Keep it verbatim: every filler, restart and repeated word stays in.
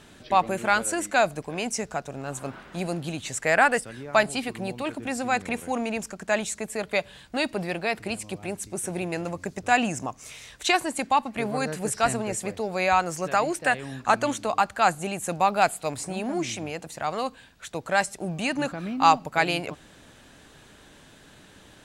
Папой Франциско в документе, который назван «Евангелическая радость», понтифик не только призывает к реформе римско-католической церкви, но и подвергает критике принципы современного капитализма. В частности, папа приводит высказывание святого Иоанна Златоуста о том, что отказ делиться богатством с неимущими – это все равно, что красть у бедных, а поколение...